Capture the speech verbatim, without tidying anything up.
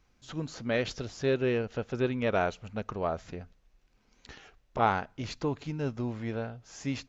segundo semestre ser, eh, fa- fazer em Erasmus na Croácia. Pá, e estou aqui na dúvida se isto